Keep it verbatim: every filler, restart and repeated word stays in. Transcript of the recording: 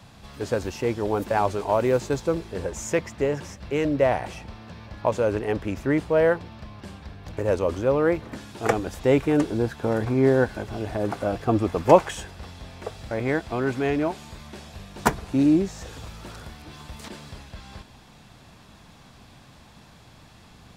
This has a Shaker one thousand audio system. It has six discs in dash. Also has an M P three player. It has auxiliary. If I'm not mistaken, this car here, I thought it had, uh, comes with the books. Right here, owner's manual, keys.